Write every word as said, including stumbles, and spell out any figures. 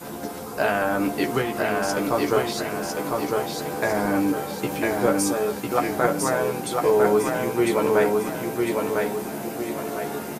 Um, it really brings um, a contrast, a contrast. Um, if you've got um, a black background, or you really want to make, you really want to make.